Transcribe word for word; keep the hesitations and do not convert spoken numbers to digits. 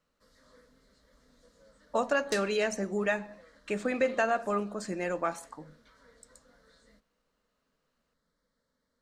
Otra teoría asegura que fue inventada por un cocinero vasco.